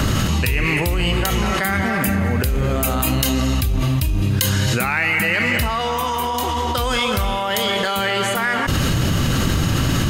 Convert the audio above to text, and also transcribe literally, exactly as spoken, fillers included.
tìm vui khắp các nẻo đường. Dài đêm thâu tôi ngồi đợi sáng.